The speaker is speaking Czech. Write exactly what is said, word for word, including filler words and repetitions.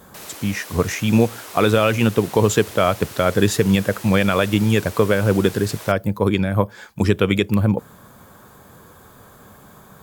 spíš k horšímu, ale záleží na to, koho se ptáte. Ptáte se mě, tak moje naladění je takovéhle, budete se ptát někoho jiného, může to vidět mnohem